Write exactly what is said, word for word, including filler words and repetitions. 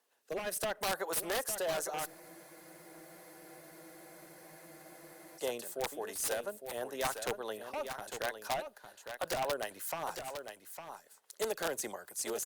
The livestock market was mixed as gained four forty-seven, and the October lean hog contract cut one dollar ninety-five. In the currency markets, U S